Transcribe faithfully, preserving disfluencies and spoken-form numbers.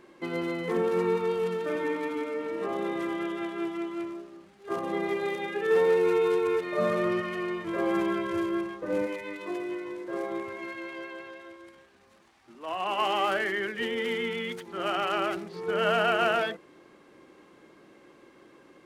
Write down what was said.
Liegt ein Steg